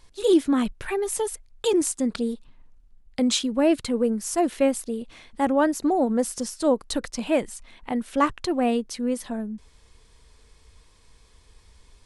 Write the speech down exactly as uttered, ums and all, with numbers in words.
Leave my premises instantly!" And she waved her wings so fiercely that once more Mister Stork took to his and flapped away to his home.